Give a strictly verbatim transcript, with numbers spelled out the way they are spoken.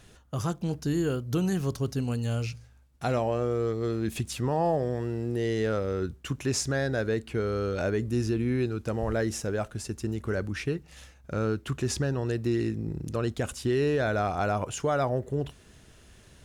Racontez, euh, donnez votre témoignage. Alors, euh, effectivement, on est euh, toutes les semaines avec, euh, avec des élus, et notamment là, il s'avère que c'était Nicolas Boucher. Euh, toutes les semaines, on est des, dans les quartiers, à la, à la, soit à la rencontre